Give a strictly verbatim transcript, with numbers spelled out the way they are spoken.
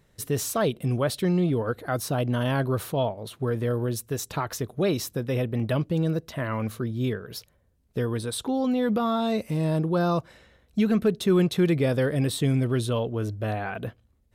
this site in western New York outside Niagara Falls where there was this toxic waste that they had been dumping in the town for years. There was a school nearby, and, well, you can put two and two together and assume the result was bad.